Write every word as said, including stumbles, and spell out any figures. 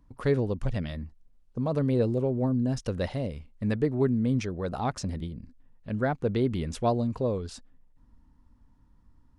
cradle to put him in. The mother made a little warm nest of the hay in the big wooden manger where the oxen had eaten, and wrapped the baby in swaddling clothes.